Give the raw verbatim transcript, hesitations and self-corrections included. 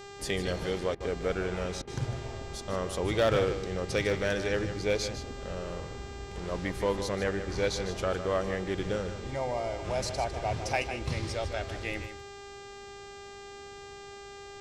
team that feels like they're better than us. Um, so we got to, you know, take advantage of every possession. Um, you know, be focused on every possession and try to go out here and get it done. You know, uh, Wes talked about tightening things up after game